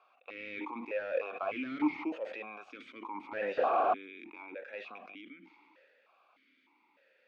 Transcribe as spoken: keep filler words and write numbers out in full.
äh, kommt der äh, Beilagenspruch, auf den das ist ja vollkommen fein, ich, äh, da, da kann ich mit leben.